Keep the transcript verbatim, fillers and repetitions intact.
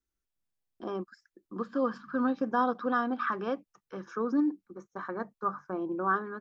آآ بُص بُص هو السوبر ماركت ده على طول عامل حاجات آآ frozen بس حاجات تحفة، يعني اللي هو عامل